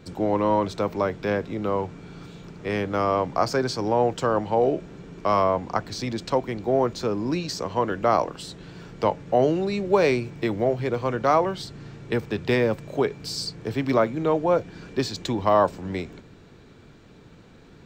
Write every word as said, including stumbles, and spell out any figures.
going on and stuff like that, you know. And um, I say this a long-term hold. Um, I can see this token going to at least one hundred dollars. The only way it won't hit one hundred dollars if the dev quits. If he be like, you know what, this is too hard for me.